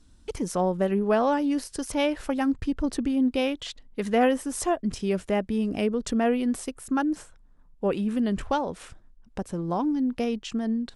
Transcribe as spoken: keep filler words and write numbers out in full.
It is all very well, I used to say, for young people to be engaged, if there is a certainty of their being able to marry in six months, or even in twelve. But a long engagement...